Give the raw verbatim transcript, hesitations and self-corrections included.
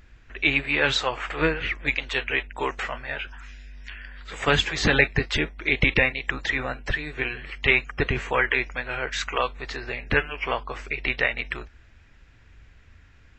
A V R software, we can generate code from here. So first we select the chip ATtiny two three one three. We'll take the default eight megahertz clock, which is the internal clock of ATtiny two.